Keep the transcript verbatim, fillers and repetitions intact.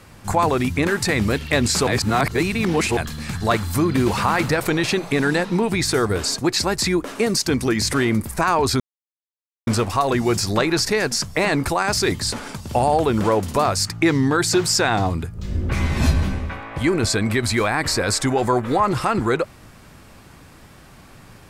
Quality entertainment and size like Vudu high-definition internet movie service, which lets you instantly stream thousands of Hollywood's latest hits and classics, all in robust, immersive sound. Unison gives you access to over one hundred